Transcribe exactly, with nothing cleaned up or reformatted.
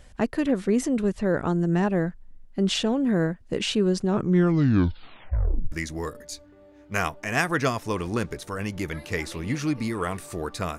I could have reasoned with her on the matter and shown her that she was not merely a... These words. Now, an average offload of limpets for any given case will usually be around four tons.